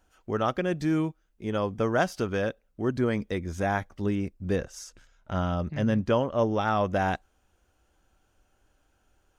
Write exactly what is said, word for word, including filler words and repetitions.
We're not going to do, you know, the rest of it. We're doing exactly this. Um, mm-hmm. And then don't allow that